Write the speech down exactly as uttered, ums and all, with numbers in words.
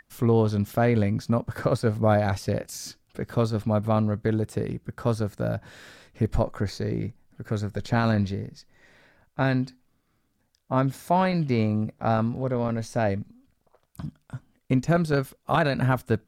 flaws and failings, not because of my assets, because of my vulnerability, because of the hypocrisy, because of the challenges. And I'm finding, um, what do I want to say? In terms of, I don't have the